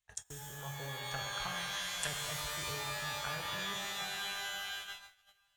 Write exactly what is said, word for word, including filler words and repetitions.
at mahore dot com. That's S P A H O R E